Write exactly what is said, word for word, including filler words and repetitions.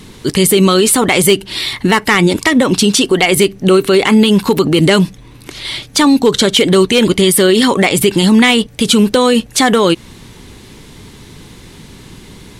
thế giới mới sau đại dịch và cả những tác động chính trị của đại dịch đối với an ninh khu vực Biển Đông. Trong cuộc trò chuyện đầu tiên của Thế giới hậu đại dịch ngày hôm nay thì chúng tôi trao đổi